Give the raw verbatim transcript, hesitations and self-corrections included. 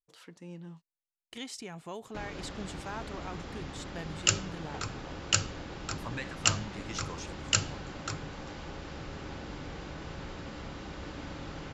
verdienen. Christian Vogelaar is conservator oude kunst bij Museum de Lage. Van meet af aan moet je risico's hebben.